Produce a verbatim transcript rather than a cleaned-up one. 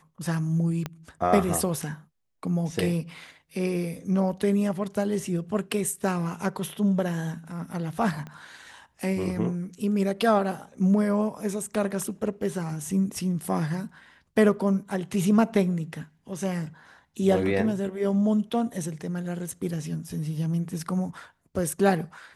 o sea, muy Ajá, perezosa, como sí, que eh, no tenía fortalecido porque estaba acostumbrada a, a la faja. ujú, Em, y mira que ahora muevo esas cargas súper pesadas sin, sin faja, pero con altísima técnica. O sea, y muy algo que me ha bien. servido un montón es el tema de la respiración. Sencillamente es como, pues claro.